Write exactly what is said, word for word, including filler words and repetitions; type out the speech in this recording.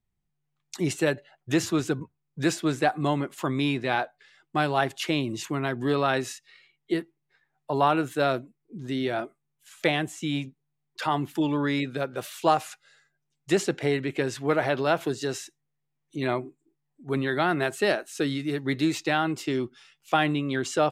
he said, this was a, this was that moment for me that my life changed when I realized it, a lot of the, the uh, fancy tomfoolery, the, the fluff dissipated, because what I had left was just, you know, when you're gone, that's it. So you it reduced down to finding yourself